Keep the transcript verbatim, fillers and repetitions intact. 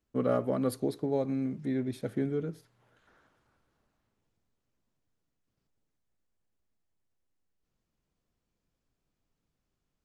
oder woanders groß geworden, wie du dich da fühlen würdest?